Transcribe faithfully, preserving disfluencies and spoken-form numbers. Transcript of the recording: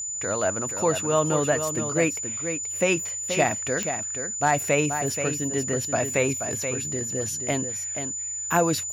Chapter eleven. Of course, we all know that's the great, the great faith chapter. Chapter by faith. This person did this. By faith, this person did this. And and I was